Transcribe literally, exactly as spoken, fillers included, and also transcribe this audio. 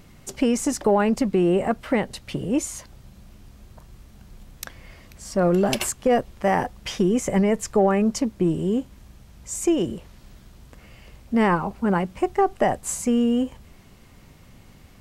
This piece is going to be a print piece. So let's get that piece, and it's going to be C. Now, when I pick up that C